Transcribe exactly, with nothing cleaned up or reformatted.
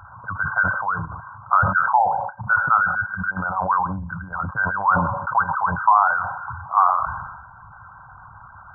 and potentially uh, your colleagues. That's not a disagreement on where we need to be on January first, twenty twenty-five. Uh,